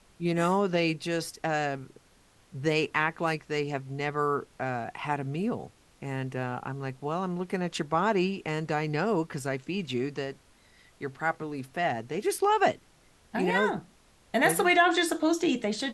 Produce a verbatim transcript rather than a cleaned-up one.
You know, they just um, they act like they have never uh, had a meal. And uh, I'm like, well, I'm looking at your body, and I know because I feed you that you're properly fed. They just love it. Oh, you know, yeah. And that's the way dogs are supposed to eat. They should